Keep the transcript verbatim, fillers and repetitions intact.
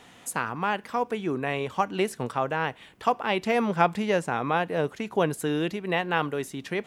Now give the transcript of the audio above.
สามารถเข้าไปอยู่ในฮอตลิสต์ของเขาได้ท็อปไอเทมครับที่จะสามารถเออที่ควรซื้อที่แนะนำโดย C-Trip